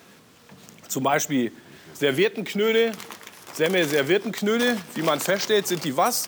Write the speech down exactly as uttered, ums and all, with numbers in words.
Zum Beispiel Serviettenknödel, Semmel-Serviettenknödel. Wie man feststellt, sind die was?